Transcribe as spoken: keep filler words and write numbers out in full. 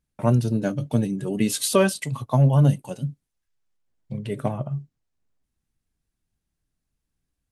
다른 데는 내가 몇 군데 있는데 우리 숙소에서 좀 가까운 거 하나 있거든. 여기가